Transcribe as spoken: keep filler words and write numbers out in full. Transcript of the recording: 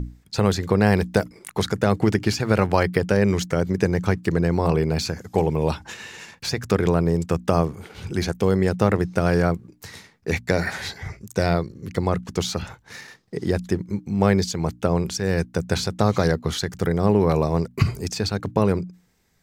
Sanoisinko näin, että koska tämä on kuitenkin sen verran vaikeaa ennustaa, että miten ne kaikki menee maaliin näissä kolmella sektorilla, niin tota, lisätoimia tarvitaan ja ehkä tämä, mikä Markku tuossa jätti mainitsematta, on se, että tässä taakanjakosektorin alueella on itse asiassa aika paljon